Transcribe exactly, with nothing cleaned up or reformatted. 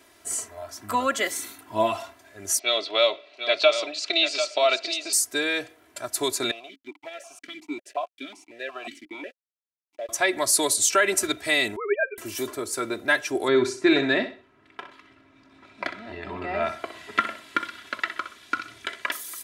It's nice, gorgeous. Oh, and the smell as well. Now, Justin, I'm just going to use the spider just to stir our tortellini. The pasta's come to the top just, and they're ready to go. I'll take my sauce straight into the pan where we add the prosciutto, so the natural oil's still in there. Yeah, all of that.